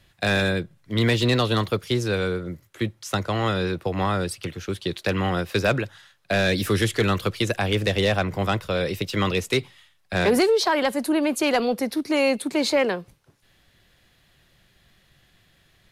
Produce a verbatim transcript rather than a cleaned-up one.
Euh, m'imaginer dans une entreprise euh, plus de cinq ans, euh, pour moi, euh, c'est quelque chose qui est totalement euh, faisable. Euh, il faut juste que l'entreprise arrive derrière à me convaincre euh, effectivement de rester. Euh... Vous avez vu, Charles, il a fait tous les métiers, il a monté toutes les, toute l'échelle.